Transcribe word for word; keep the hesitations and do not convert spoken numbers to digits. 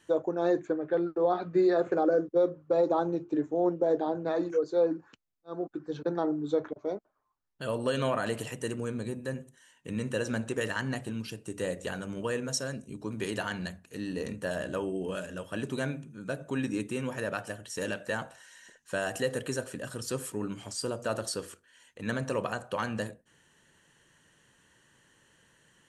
اكون قاعد في مكان لوحدي، قافل عليا الباب، بعيد عني التليفون، بعيد عني اي وسائل ممكن تشغلني عن المذاكره، فاهم؟ أيوة، الله ينور عليك. الحته دي مهمه جدا، ان انت لازم تبعد عنك المشتتات. يعني الموبايل مثلا يكون بعيد عنك. اللي انت لو لو خليته جنبك كل دقيقتين واحد هيبعت لك رساله بتاع، فهتلاقي تركيزك في الاخر صفر والمحصله بتاعتك صفر. انما انت لو بعدته عندك